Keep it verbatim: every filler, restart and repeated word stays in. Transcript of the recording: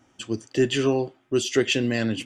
with digital restriction management.